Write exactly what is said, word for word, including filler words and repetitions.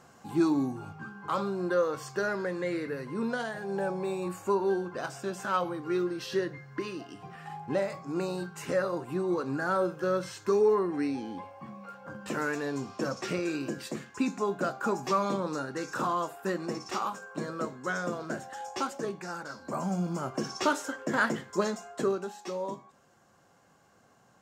You, I'm the exterminator, you nothing to me, fool. That's just how it really should be. Let me tell you another story. I'm turning the page. People got corona, they coughing, they talking around us. Plus they got aroma. Plus I went to the store.